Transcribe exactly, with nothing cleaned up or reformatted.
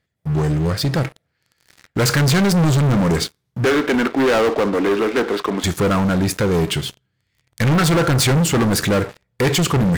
Vuelvo a citar. Las canciones no son memorias. Debes tener cuidado cuando lees las letras como si fuera una lista de hechos. En una sola canción suelo mezclar hechos con emociones.